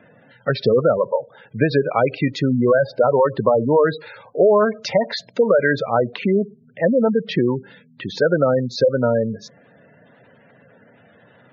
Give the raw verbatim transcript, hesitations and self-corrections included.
are still available. Visit I Q two U S dot org to buy yours, or text the letters I Q and the number two to seven nine seven nine.